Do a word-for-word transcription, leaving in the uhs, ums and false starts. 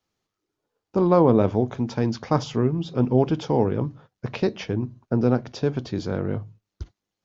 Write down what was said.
The lower level contains classrooms, an auditorium, a kitchen and an activities area.